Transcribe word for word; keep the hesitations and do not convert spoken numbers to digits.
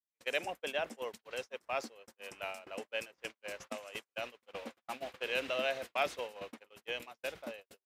queremos pelear por, por ese paso. Este, la, la U P N siempre ha estado ahí peleando, pero estamos queriendo dar ese paso que los lleve más cerca de, de